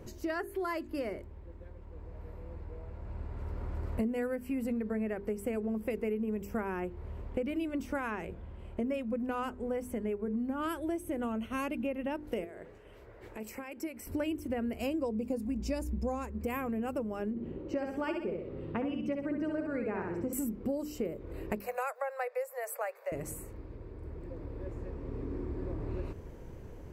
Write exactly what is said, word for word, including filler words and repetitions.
Just like it. And they're refusing to bring it up. They say it won't fit. They didn't even try. They didn't even try. And they would not listen. They would not listen on how to get it up there. I tried to explain to them the angle because we just brought down another one just like it. I need different delivery guys. This is bullshit. I cannot run my business like this.